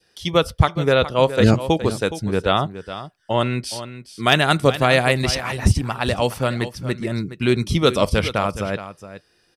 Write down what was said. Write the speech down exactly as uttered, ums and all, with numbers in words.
Keywords packen wir da drauf, welchen ja, Fokus ja, setzen wir da? wir da? Und, und meine Antwort meine war ja eigentlich, ah, lass die mal alle aufhören mit, mit ihren blöden Keywords auf der Startseite.